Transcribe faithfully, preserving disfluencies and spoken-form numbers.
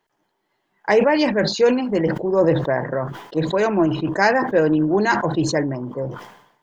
Hay varias versiones del escudo de ferro, que fueron modificadas pero ninguna oficialmente.